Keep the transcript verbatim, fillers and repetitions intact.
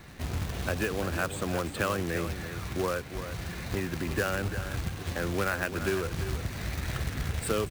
I didn't want to have someone telling me what needed to be done and when I had to do it. So